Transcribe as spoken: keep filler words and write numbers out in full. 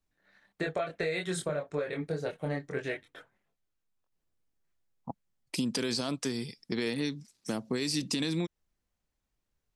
de parte de ellos para poder empezar con el proyecto. Qué interesante. Ve, vea, pues si tienes